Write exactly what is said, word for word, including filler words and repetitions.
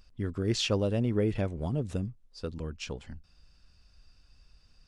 "Your Grace shall at any rate have one of them," said Lord Chiltern.